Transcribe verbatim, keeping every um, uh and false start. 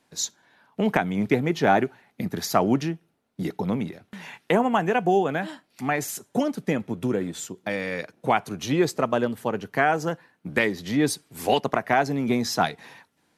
Um caminho intermediário entre saúde e economia. É uma maneira boa, né? Mas quanto tempo dura isso? É, quatro dias trabalhando fora de casa, dez dias, volta para casa e ninguém sai.